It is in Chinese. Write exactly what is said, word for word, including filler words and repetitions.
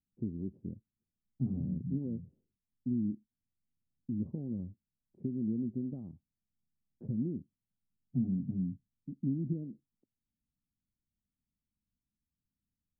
是如此。嗯，因为你以后呢，随着年龄增大，肯定，嗯嗯，明天